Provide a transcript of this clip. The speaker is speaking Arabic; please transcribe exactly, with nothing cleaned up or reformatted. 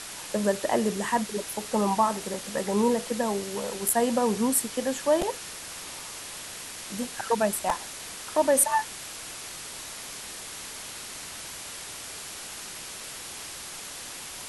تفضل تقلب لحد ما تفك من بعض كده وتبقى جميله كده و- وسايبه وجوسي كده شويه. دي ربع ساعه. ربع ساعه.